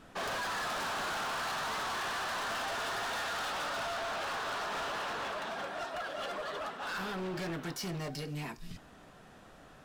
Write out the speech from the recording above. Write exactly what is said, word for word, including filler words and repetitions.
I'm gonna pretend that didn't happen.